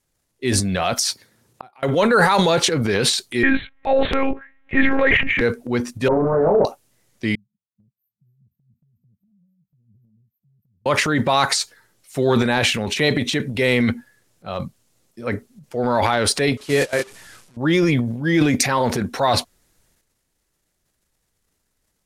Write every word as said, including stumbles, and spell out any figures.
is nuts. I wonder how much of this is also his relationship with Dylan Raiola, the luxury box for the national championship game, um, like former Ohio State kid, really, really talented prospect.